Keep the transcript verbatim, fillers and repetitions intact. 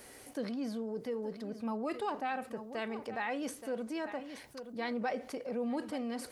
تغيظ وتموته هتعرف تعمل كده، عايز ترضيها يعني بقت ريموت الناس